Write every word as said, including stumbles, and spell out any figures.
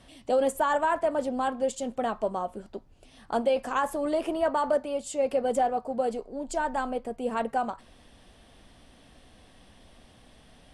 તેઓને સારવાર તેમજ માર્ગદર્શન પણ આપવામાં આવ્યું હતું। અંતે ખાસ ઉલ્લેખનીય બાબત એ છે કે બજારમાં ખૂબ જ ઊંચા દામે થતી હાડકામાં